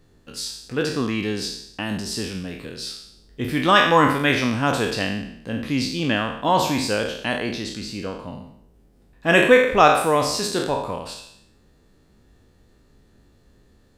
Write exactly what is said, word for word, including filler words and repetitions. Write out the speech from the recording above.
political leaders and decision makers. If you'd like more information on how to attend, then please email ask research at h s b c dot com. And a quick plug for our sister podcast.